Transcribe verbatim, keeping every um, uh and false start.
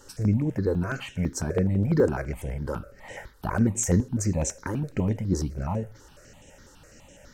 Minute der Nachspielzeit eine Niederlage verhindern. Damit senden sie das eindeutige Signal,